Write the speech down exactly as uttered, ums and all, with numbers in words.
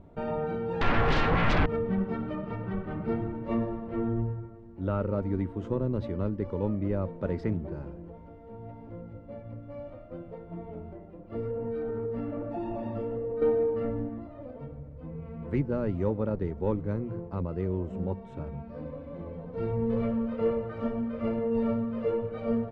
La Radiodifusora Nacional de Colombia presenta Vida y obra de Wolfgang Amadeus Mozart.